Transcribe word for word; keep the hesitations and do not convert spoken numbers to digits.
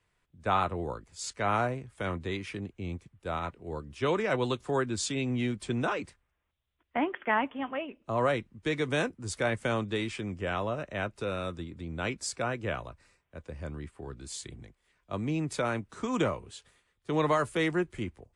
dot org, sky foundation inc dot org. Jody, I will look forward to seeing you tonight. Thanks, Guy. Can't wait. All right. Big event, the Sky Foundation Gala at uh, the, the Night Sky Gala at the Henry Ford this evening. Uh, meantime, kudos to one of our favorite people,